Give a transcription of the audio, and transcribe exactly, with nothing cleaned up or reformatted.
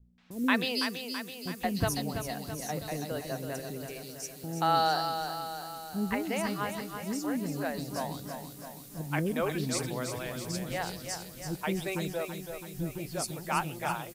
I mean, I mean, I mean, at some point, yes, I, I feel like that's gotta be the case. Uh, Isaiah Hodgins, where have you guys fallen? I've noticed it more than last. Yeah, I think he's a forgotten guy.